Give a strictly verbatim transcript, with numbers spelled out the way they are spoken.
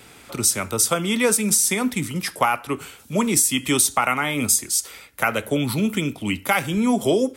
quatrocentas famílias em cento e vinte e quatro municípios paranaenses. Cada conjunto inclui carrinho, roupa